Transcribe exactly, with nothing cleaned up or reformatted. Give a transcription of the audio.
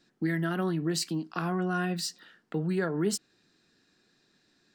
We are not only risking our lives, but we are risking